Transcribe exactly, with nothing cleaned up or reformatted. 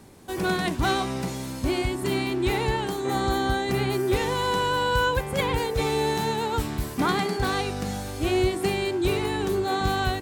My hope is in you, Lord, in you, it's in you. My life is in you, Lord.